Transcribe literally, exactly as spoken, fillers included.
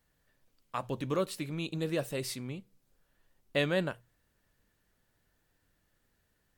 από την πρώτη στιγμή είναι διαθέσιμη. Εμένα